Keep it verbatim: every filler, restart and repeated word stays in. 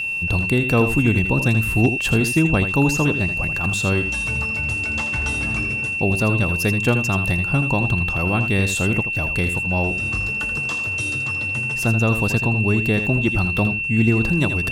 唔同機構呼籲聯邦政府取消為高收入人群減稅。澳洲郵政將暫停香港同台灣嘅水陸郵寄服務。新州火車工會嘅工業行動預料聽日會